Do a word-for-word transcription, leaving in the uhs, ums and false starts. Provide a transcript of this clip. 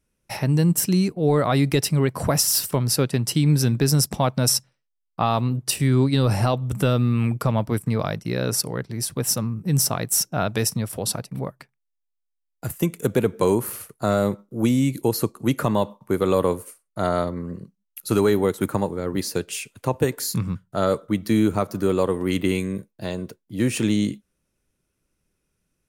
independently, or are you getting requests from certain teams and business partners um, to, you know, help them come up with new ideas, or at least with some insights uh, based on your foresighting work? I think a bit of both. Uh, we also we come up with a lot of um, so the way it works, we come up with our research topics. Mm-hmm. Uh, we do have to do a lot of reading, and usually